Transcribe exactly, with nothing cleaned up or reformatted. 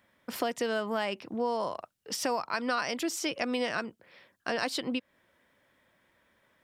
reflective of like, well, so I'm not interested. I mean, I'm, I shouldn't be